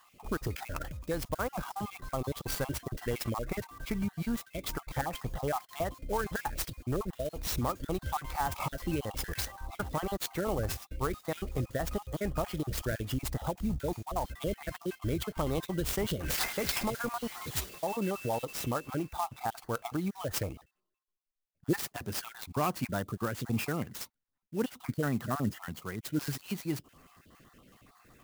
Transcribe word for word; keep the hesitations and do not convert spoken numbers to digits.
Operative time. Does buying a home make financial sense in today's market? Should you use extra cash to pay off debt or invest? NerdWallet's Smart Money Podcast has the answers. Our finance journalists break down investing and budgeting strategies to help you build wealth and navigate major financial decisions. Make smarter money. Follow NerdWallet's Smart Money Podcast wherever you listen. This episode is brought to you by Progressive Insurance. What if comparing car insurance rates was as easy as